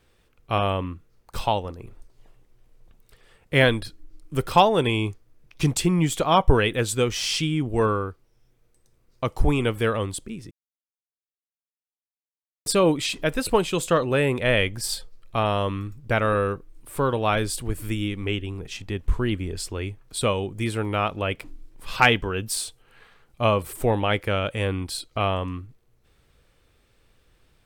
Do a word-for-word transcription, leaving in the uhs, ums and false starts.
um, colony. And the colony continues to operate as though she were a queen of their own species. So she, at this point, she'll start laying eggs um, that are fertilized with the mating that she did previously. So these are not like hybrids of Formica and um,